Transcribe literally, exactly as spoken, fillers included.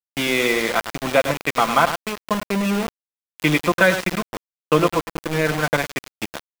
eh, así vulgarmente mamarse el contenido que le toca a ese grupo, solo por tener alguna característica.